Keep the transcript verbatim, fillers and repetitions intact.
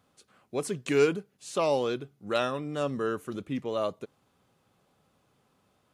What's a good, solid, round number for the people out there?